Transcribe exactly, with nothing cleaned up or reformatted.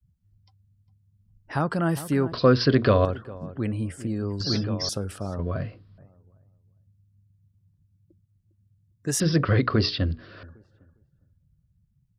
How can I feel closer to God when He feels when He's so far away? This is a great question.